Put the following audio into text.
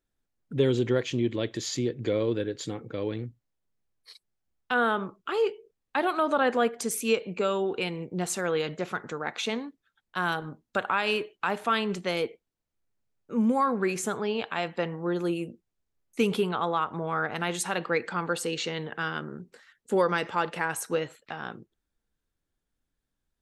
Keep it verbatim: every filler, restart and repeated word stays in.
there's a direction you'd like to see it go that it's not going? Um, I I don't know that I'd like to see it go in necessarily a different direction. Um, but I I find that more recently I've been really thinking a lot more, and I just had a great conversation um, for my podcast with um,